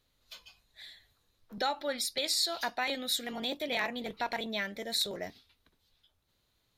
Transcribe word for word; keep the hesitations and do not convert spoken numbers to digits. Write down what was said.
Dopo il spesso appaiono sulle monete le armi del Papa regnante da sole.